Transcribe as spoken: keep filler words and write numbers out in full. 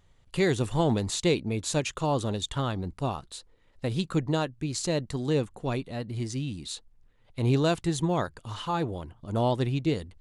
Cares of home and state made such calls on his time and thoughts that he could not be said to live quite at his ease, and he left his mark a high one on all that he did.